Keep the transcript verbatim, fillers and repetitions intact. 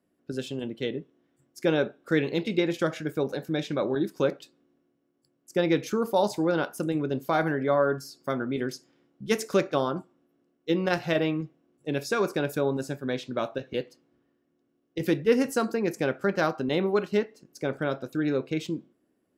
position indicated. It's going to create an empty data structure to fill with information about where you've clicked. It's going to get true or false for whether or not something within five hundred yards, five hundred meters, gets clicked on in that heading, and if so, it's going to fill in this information about the hit. If it did hit something, it's going to print out the name of what it hit. It's going to print out the three D location